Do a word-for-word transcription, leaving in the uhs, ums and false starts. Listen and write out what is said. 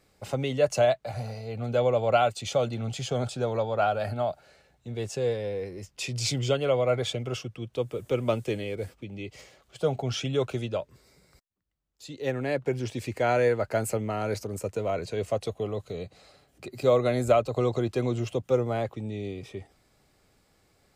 la famiglia c'è e non devo lavorarci, i soldi non ci sono, ci devo lavorare, no, invece ci, ci bisogna lavorare sempre su tutto per, per mantenere, quindi questo è un consiglio che vi do. Sì, e non è per giustificare vacanze al mare, stronzate varie, cioè io faccio quello che, che, che ho organizzato, quello che ritengo giusto per me, quindi sì.